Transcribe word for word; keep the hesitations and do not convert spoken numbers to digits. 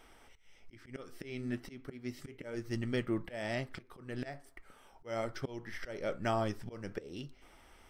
If you've not seen the two previous videos in the middle there, click on the left where I told you straight up Nas Wannabe.